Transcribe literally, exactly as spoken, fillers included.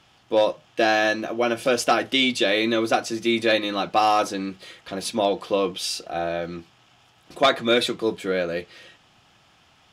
But then when I first started DJing, I was actually DJing in like bars and kind of small clubs, um, quite commercial clubs really.